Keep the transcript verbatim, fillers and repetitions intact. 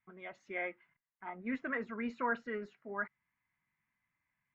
from the S C A and use them as resources for